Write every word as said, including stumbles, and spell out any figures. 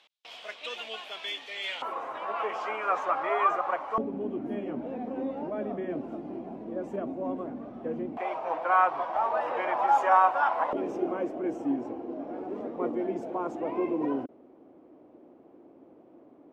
para que todo mundo também tenha um peixinho na sua mesa, para que todo mundo tenha um alimento. Essa é a forma que a gente tem encontrado de beneficiar aqueles que mais precisam. Uma feliz Páscoa a todo mundo.